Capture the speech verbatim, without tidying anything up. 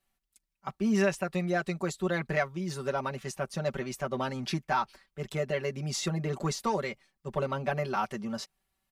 A Pisa è stato inviato in questura il preavviso della manifestazione prevista domani in città per chiedere le dimissioni del questore dopo le manganellate di una